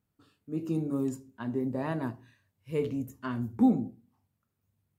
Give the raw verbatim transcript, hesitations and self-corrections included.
making noise, and then Diana heard it and boom,